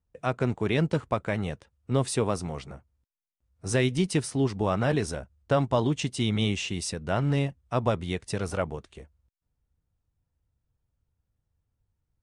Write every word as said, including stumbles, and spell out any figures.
О конкурентах пока нет, но все возможно. Зайдите в службу анализа, там получите имеющиеся данные об объекте разработки.